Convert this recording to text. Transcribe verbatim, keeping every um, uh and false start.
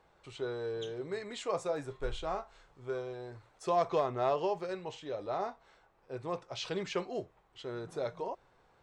שמישהו עשה איזה פשע, וצועקו הנערו ואין מושיע לה. זאת אומרת, השכנים שמעו שצעקו.